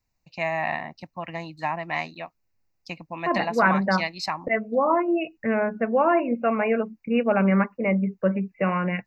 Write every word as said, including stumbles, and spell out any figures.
che, che può organizzare meglio, chi è che può mettere Vabbè, la sua guarda, macchina, diciamo. se vuoi, eh, se vuoi, insomma, io lo scrivo, la mia macchina è a disposizione.